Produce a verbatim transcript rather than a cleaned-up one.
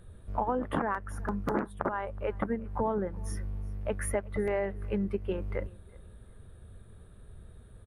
All tracks composed by Edwyn Collins, except where indicated.